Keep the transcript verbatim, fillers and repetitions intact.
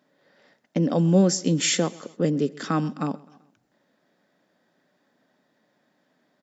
and almost in shock when they come out.